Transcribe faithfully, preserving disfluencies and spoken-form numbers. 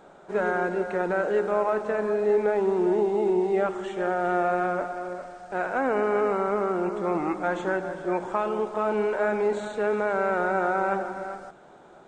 ذلك لعبرة لمن يخشى أأنتم أشد خلقا أم السماء